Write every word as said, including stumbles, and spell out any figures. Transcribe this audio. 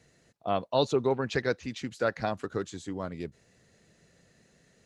Um, also, go over and check out teach hoops dot com for coaches who want to get